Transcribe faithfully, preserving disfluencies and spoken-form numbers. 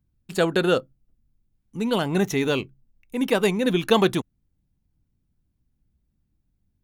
ചവിട്ടരുത്. നിങ്ങൾ അങ്ങനെ ചെയ്താൽ എനിക്ക് അതെങ്ങനെ വിൽക്കാൻ പറ്റും?